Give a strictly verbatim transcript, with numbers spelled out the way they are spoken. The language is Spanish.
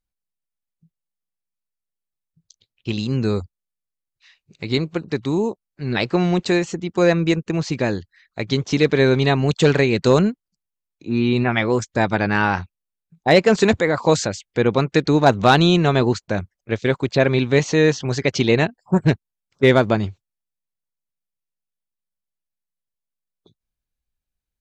Qué lindo. Aquí en Puerto tú no hay como mucho de ese tipo de ambiente musical. Aquí en Chile predomina mucho el reggaetón y no me gusta para nada. Hay canciones pegajosas, pero ponte tú Bad Bunny no me gusta. Prefiero escuchar mil veces música chilena que Bad Bunny.